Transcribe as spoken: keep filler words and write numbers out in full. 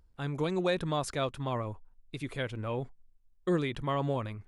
I'm going away to Moscow tomorrow, if you care to know. Early tomorrow morning.